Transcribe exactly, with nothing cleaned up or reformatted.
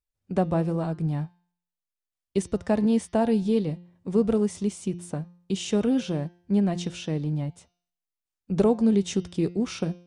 добавила огня. Из-под корней старой ели выбралась лисица, еще рыжая, не начавшая линять. Дрогнули чуткие уши,